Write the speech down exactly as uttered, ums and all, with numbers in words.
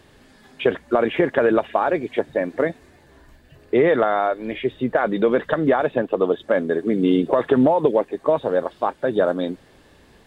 la ricerca dell'affare che c'è sempre e la necessità di dover cambiare senza dover spendere, quindi in qualche modo qualche cosa verrà fatta chiaramente.